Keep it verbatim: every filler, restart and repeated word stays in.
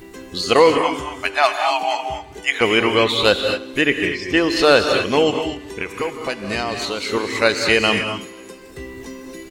Вздрогнув, поднял голову, тихо выругался, перекрестился, зевнул, рывком поднялся, шурша сеном.